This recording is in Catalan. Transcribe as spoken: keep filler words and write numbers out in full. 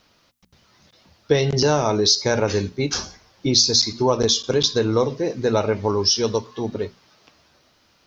Penja a l'esquerra del pit i se situa després de l'Orde de la Revolució d'Octubre.